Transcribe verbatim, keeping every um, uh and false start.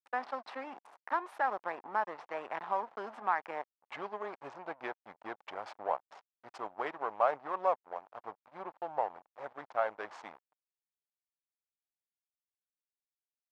special treats. Come celebrate Mother's Day at Whole Foods Market. Jewelry isn't a gift you give just once. It's a way to remind your loved one of a beautiful moment every time they see it.